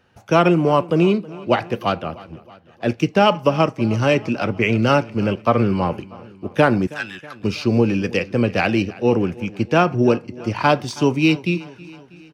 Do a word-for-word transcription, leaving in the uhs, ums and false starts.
أفكار المواطنين واعتقاداتهم. الكتاب ظهر في نهاية الأربعينات من القرن الماضي، وكان مثال للحكم الشمولي الذي اعتمد عليه أورويل في الكتاب هو الاتحاد السوفيتي